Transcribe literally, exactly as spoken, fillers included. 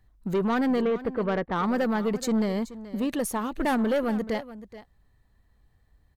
விமான நிலையத்துக்கு வர தாமதமாகிடுச்சுன்னு வீட்டுல சாப்பிடாமலே வந்துட்டேன்.